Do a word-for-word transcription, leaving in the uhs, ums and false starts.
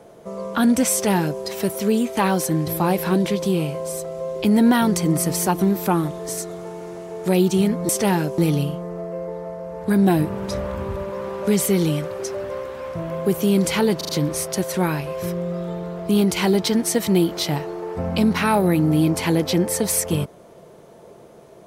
Undisturbed for three thousand five hundred years, in the mountains of southern France, radiant disturb lily. Remote, resilient, with the intelligence to thrive. The intelligence of nature, empowering the intelligence of skin.